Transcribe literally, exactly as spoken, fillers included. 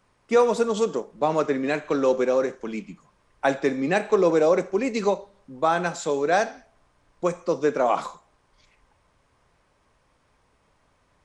¿Qué vamos a hacer nosotros? Vamos a terminar con los operadores políticos. Al terminar con los operadores políticos, van a sobrar puestos de trabajo.